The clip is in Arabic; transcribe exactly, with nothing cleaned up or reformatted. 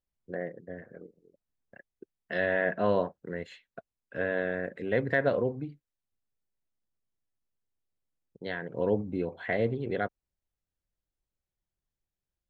لا لا اه آه، ماشي. آه اللاعب بتاعي ده اوروبي، يعني اوروبي وحالي بيلعب.